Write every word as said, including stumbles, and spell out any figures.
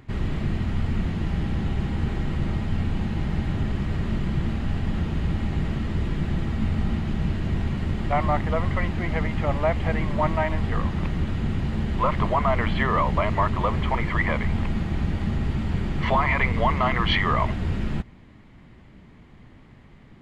Landmark eleven twenty-three, heavy turn left, heading one nine zero. Left to one nine zero, landmark eleven twenty-three heavy. Fly heading one nine zero.